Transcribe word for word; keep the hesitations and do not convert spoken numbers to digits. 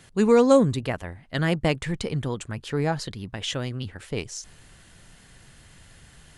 We were alone together, and I begged her to indulge my curiosity by showing me her face.